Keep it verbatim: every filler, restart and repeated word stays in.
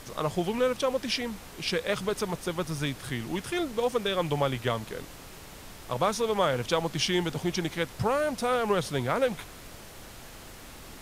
אנחנו עוברים ל-אלף תשע מאות תשעים, שאיך בעצם הצוות הזה התחיל. הוא התחיל באופן די רנדומלי גם כן. ארבעה עשר במאי אלף תשע מאות תשעים בתוכנית שנקראת Prime Time Wrestling. היה להם